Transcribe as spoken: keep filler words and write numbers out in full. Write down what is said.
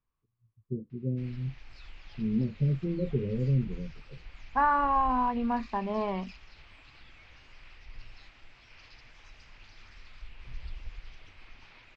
僕が、うん、まあ、最近だとララランドだとか、ああ、ありましたね。